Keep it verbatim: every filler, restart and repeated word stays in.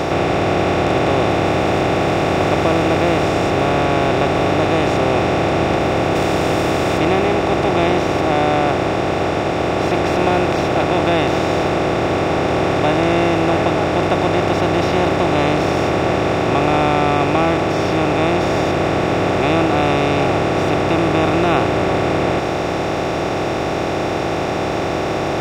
Ito, makapal na guys, malago na guys. So, tinanim ko to guys uh, six months ago guys. Bali nung pagpunta ko dito sa desierto guys, mga March yun guys. Ngayon ay September na.